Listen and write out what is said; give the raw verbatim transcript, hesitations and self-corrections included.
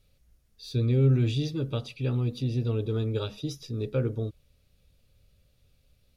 Ce néologisme, particulièrement utilisé dans le domaine graphiste, n'est pas le bon.